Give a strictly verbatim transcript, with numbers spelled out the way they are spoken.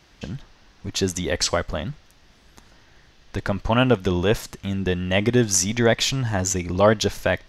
which is the xy plane. The component of the lift in the negative z direction has a large effect